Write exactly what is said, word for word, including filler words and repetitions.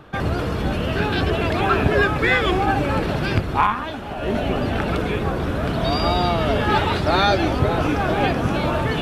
Ay, sabe, sabe.